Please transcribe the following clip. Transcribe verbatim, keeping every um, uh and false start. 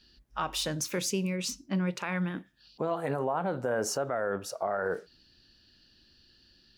options for seniors in retirement. Well, and a lot of the suburbs are